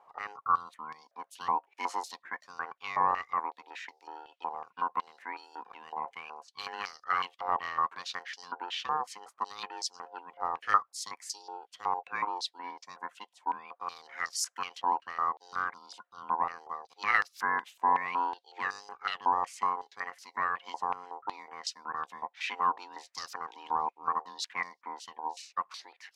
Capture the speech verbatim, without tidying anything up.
I'm Andre. It's like, this is the curriculum era. Everybody should be, you know, open and free, doing their things. And uh, I've had a pretty ambition since the nineties when we would have hot, sexy town parties with over fifty and have scantily clad ladies around them. Yeah, for, for a young adolescent kind of figure out his own queerness and whatever, Shinobi was definitely like one of those characters that was a treat.